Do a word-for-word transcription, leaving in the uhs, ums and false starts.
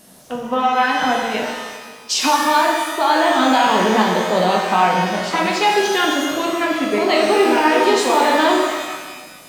واقعا عالیه. چهار سال من در مورد بنده خدا کار می‌کنم. همه چی پیش جان چیز خودم هم توی بگم. خدا کنی برگش وارد من